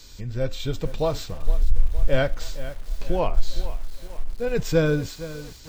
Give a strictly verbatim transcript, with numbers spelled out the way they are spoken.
means that's just a plus sign. X plus. Then it says